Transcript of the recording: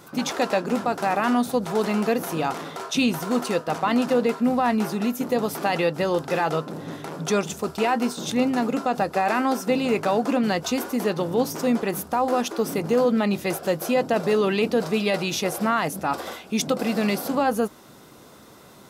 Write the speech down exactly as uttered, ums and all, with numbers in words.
Политичката група Каранос од Воден Грција, чии звуци од тапаните одекнуваа низ улиците во стариот дел од градот. Ѓорџ Фотијадис, член на групата Каранос, вели дека огромна чест и задоволство им представува што се дел од манифестацијата Бело лето две илјади и шеснаесета и што придонесува за